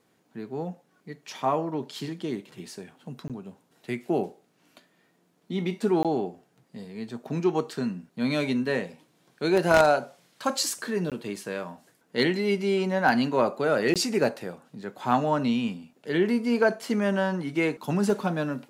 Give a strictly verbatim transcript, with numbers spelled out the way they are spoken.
그리고 좌우로 길게 이렇게 돼 있어요. 송풍 구조 돼 있고, 이 밑으로 예, 이게 공조 버튼 영역인데 여기가 다 터치 스크린으로 돼 있어요. 엘이디는 아닌 것 같고요. 엘시디 같아요. 이제 광원이 엘이디 같으면은 이게 검은색 화면은